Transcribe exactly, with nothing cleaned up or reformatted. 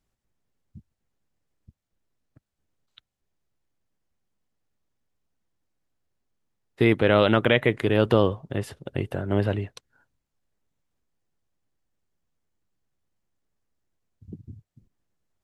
Sí, pero no crees que creó todo. Eso, ahí está, no me salía.